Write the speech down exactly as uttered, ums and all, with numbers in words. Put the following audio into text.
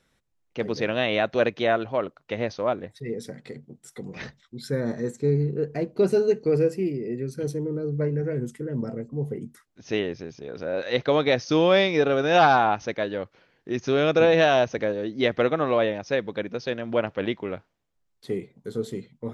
Que pusieron ahí a tuerquear al Hulk. ¿Qué es eso, vale? Sí, o sea, que es como, o sea, es que hay cosas de cosas y ellos hacen unas vainas a veces que la embarran como feito. Sí, sí, sí. O sea, es como que suben y de repente, ah, se cayó. Y suben otra vez, ah, se cayó. Y espero que no lo vayan a hacer, porque ahorita se vienen buenas películas. Sí, eso sí.